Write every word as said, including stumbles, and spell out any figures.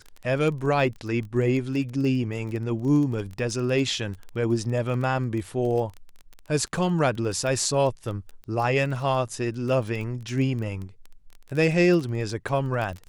ever brightly, bravely gleaming in the womb of desolation where was never man before. As comradeless I sought them, lion-hearted, loving, dreaming. They hailed me as a comrade,